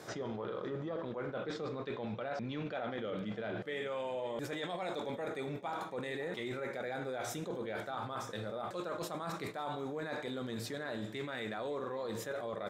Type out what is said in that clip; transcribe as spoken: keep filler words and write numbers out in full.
Boludo. Hoy en día con cuarenta pesos no te compras ni un caramelo, literal. Pero te salía más barato comprarte un pack, ponele, que ir recargando de a cinco porque gastabas más, es verdad. Otra cosa más que estaba muy buena, que él lo menciona, el tema del ahorro, el ser ahorrativo.